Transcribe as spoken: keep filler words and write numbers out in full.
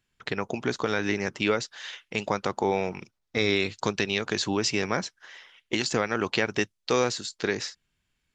porque no cumples con las lineativas en cuanto a con, eh, contenido que subes y demás, ellos te van a bloquear de todas sus tres.